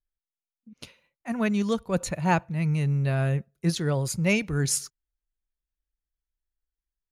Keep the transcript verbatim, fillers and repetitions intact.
And when you look what's happening in uh, Israel's neighbors